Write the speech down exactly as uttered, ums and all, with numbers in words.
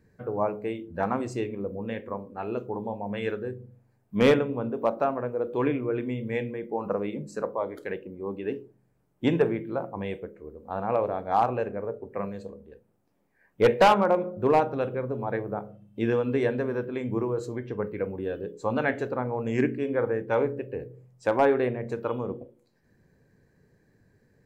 வாழ்க்கை, தன விஷயங்களில் முன்னேற்றம், நல்ல குடும்பம் அமைகிறது. மேலும் வந்து பத்தாம் இடங்கிற தொழில் வலிமை, மேன்மை போன்றவையும் சிறப்பாக கிடைக்கும் யோகிதை இந்த வீட்டில் அமைய பெற்றுவிடும். அதனால் அவர் அங்கே ஆறில் இருக்கிறத குற்றம்னே சொல்ல முடியாது. எட்டாம் இடம் துலாத்தில் இருக்கிறது மறைவு தான். இது வந்து எந்த விதத்திலையும் குருவை சுபிட்சப்படுத்திட முடியாது. சொந்த நட்சத்திரம் அங்கே ஒன்று இருக்குங்கிறதை தவிர்த்துட்டு செவ்வாயுடைய நட்சத்திரமும் இருக்கும்.